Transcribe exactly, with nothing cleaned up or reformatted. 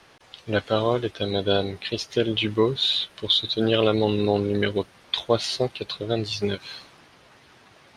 La parole est à Madame Christelle Dubos, pour soutenir l'amendement numéro trois cent quatre-vingt-dix-neuf.